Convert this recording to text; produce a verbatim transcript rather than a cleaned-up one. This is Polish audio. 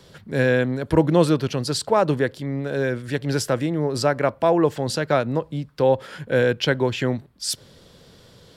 prognozy dotyczące składu, w jakim, w jakim zestawieniu zagra Paulo Fonseca, no i to, czego się